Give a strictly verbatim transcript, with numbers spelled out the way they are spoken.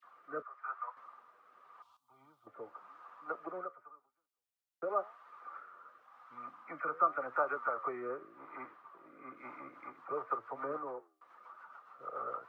Budu lepo Ela interesantan je taj detalj koji je i, i, i, i profesor spomenuo.